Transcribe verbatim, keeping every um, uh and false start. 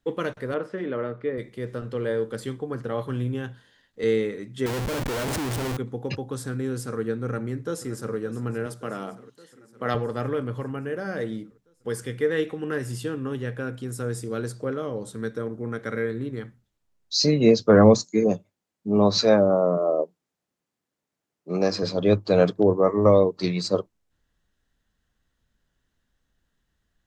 llegó para quedarse y la verdad que, que tanto la educación como el trabajo en línea eh, llegó para quedarse y es algo que poco a poco se han ido desarrollando herramientas y desarrollando maneras para, para abordarlo de mejor manera y pues que quede ahí como una decisión, ¿no? Ya cada quien sabe si va a la escuela o se mete a alguna carrera en línea. Sí, y esperemos que no sea necesario tener que volverlo a utilizar